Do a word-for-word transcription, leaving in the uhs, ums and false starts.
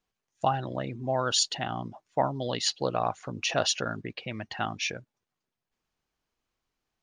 Finally, Morristown formally split off from Chester and became a township.